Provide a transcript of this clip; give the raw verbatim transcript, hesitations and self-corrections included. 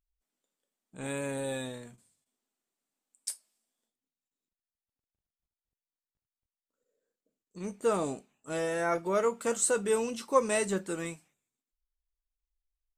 É, Então, é, agora eu quero saber um de comédia também.